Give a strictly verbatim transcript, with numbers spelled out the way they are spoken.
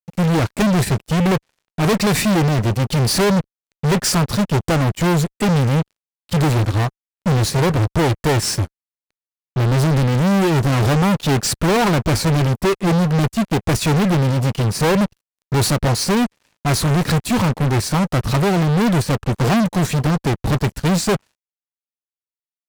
il y a qu'indéfectible avec la fille aînée de Dickinson, l'excentrique et talentueuse Emily, qui deviendra une célèbre poétesse. La maison d'Emily est un roman qui explore la personnalité énigmatique et passionnée d'Emily Dickinson, de sa pensée à son écriture incandescente à travers les mots de sa plus grande confidente et protectrice,